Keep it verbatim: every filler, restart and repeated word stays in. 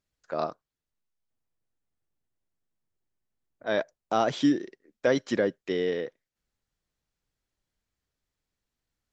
か。あ、あ、ひ、大嫌いって、